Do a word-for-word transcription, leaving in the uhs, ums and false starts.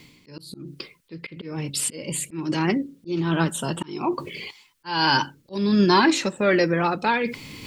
Diyorsun. Dökülüyor hepsi eski model. Yeni araç zaten yok. Ee, onunla şoförle beraber